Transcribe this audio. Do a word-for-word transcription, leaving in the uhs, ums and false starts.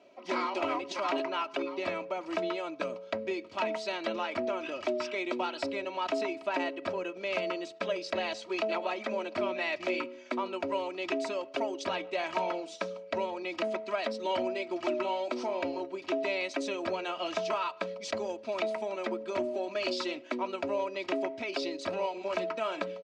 Get done, they try to knock me down, bury me under. Big pipe sounding like thunder. Skated by the skin of my teeth. I had to put a man in his place last week. Now why you wanna come at me? I'm the wrong nigga to approach like that, Holmes. Wrong nigga for threats, long nigga with long chrome. But we can dance till one of us drop. You score points falling with good formation. I'm the wrong nigga for patience, wrong one and done.